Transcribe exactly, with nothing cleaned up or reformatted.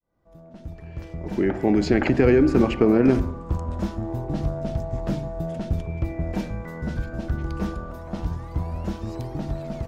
Vous pouvez prendre aussi un critérium, ça marche pas mal.